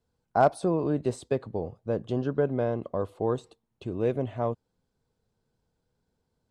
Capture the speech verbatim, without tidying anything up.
Absolutely despicable that gingerbread men are forced to live in houses